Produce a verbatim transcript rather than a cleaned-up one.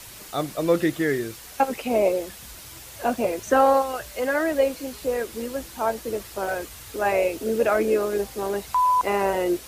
I'm I'm okay curious. Okay. Okay, so in our relationship, we was toxic as fuck. Like, we would argue over the smallest shit, and